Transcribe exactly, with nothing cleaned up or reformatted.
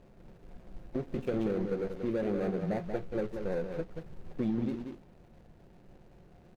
Ufficialmente lo stile rimane Butterfly Stomp, quindi